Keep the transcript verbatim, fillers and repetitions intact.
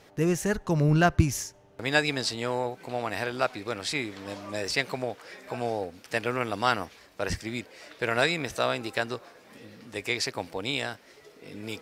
debe ser como un lápiz. A mí nadie me enseñó cómo manejar el lápiz. Bueno, sí, me, me decían cómo, cómo tenerlo en la mano para escribir, pero nadie me estaba indicando de qué se componía, ni